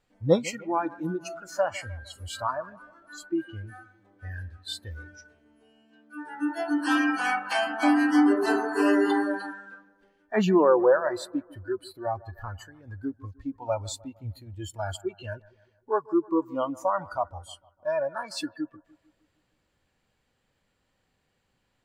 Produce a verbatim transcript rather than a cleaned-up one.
nationwide image professionals for styling, speaking, and stage. As you are aware, I speak to groups throughout the country, and the group of people I was speaking to just last weekend were a group of young farm couples, and a nicer group of